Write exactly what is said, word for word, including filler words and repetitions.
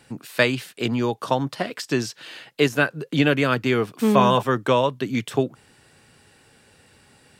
faith in your context? Is is that, you know, the idea of mm. Father God that you talk